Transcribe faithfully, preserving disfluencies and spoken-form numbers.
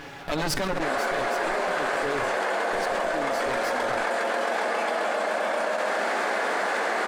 And there's going to be mistakes. There's going to be mistakes in life.